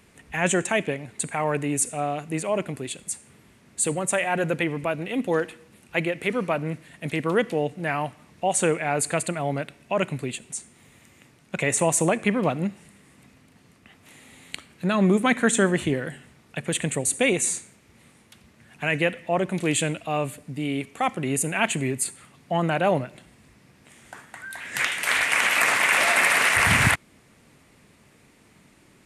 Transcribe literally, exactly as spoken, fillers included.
Azure typing to power these, uh, these auto-completions. So once I added the paper button import, I get paper button and paper ripple now also as custom element auto-completions. OK, so I'll select paper button. And now I'll move my cursor over here. I push control space. And I get auto-completion of the properties and attributes on that element.